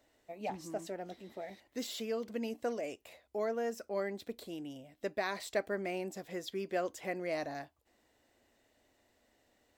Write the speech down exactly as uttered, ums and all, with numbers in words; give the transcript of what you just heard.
Yes, mm-hmm. That's what I'm looking for. The shield beneath the lake, Orla's orange bikini, the bashed up remains of his rebuilt Henrietta.